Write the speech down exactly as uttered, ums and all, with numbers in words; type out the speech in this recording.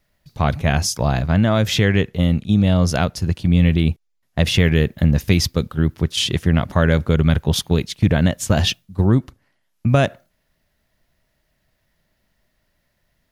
podcast live. I know I've shared it in emails out to the community. I've shared it in the Facebook group, which if you're not part of, go to medicalschoolhq.net slash group. But